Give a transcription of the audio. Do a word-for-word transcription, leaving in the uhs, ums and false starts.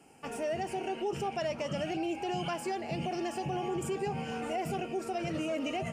Acceder a esos recursos para que a través del Ministerio de Educación, en coordinación con los municipios, esos recursos vayan en directo